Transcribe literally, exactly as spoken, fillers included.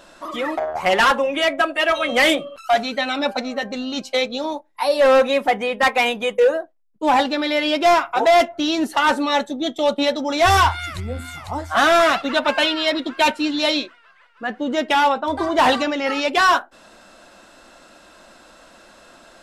क्यों फैला दूंगी एकदम तेरे को यहीं। फजीता नाम है फजीता, दिल्ली छह क्यों आई होगी फजीता कहीं की तू तू हल्के में ले रही है क्या? अबे तीन सांस मार चुकी है, चौथी है तू बुढ़िया। हाँ तुझे पता ही नहीं है अभी तू क्या चीज ले आई। मैं तुझे क्या बताऊं, तू मुझे हल्के में ले रही है क्या?